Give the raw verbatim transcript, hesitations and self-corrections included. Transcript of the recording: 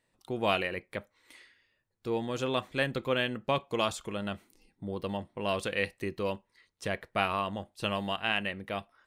kuvaili. Eli tuommoisella lentokoneen pakkolaskulla muutama lause ehtii tuo Jack päähaamo sanomaan ääneen, mikä on